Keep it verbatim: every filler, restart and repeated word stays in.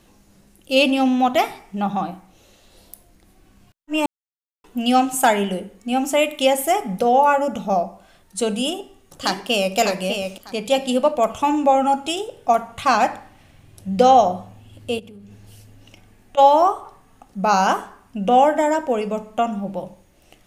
এই নিয়ম মতে নহয় আমি নিয়ম চাৰি লৈ নিয়ম চাৰিত কি আছে দ আৰু ধ যদি থাকে একেলগে তেতিয়া কি হ'ব প্ৰথম বৰ্ণটি অৰ্থাৎ দ এইটো ত বা দৰ দ্বাৰা পৰিৱৰ্তন হ'ব